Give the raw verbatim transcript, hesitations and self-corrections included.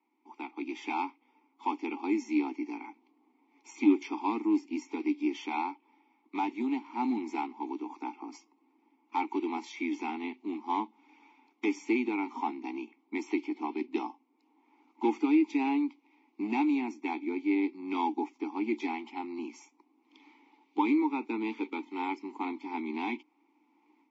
دخترهای شهر خاطره های زیادی دارن. سی و چهار روز ایستادگی شهر مدیون همون زنها و دخترهاست. هر کدوم از شیرزن اونها قصه‌ای دارن خواندنی، مثل کتاب دا. گفته‌های جنگ نمی از دریای ناگفته های جنگ هم نیست. با این مقدمه خدمتتون عرض میکنم که همینک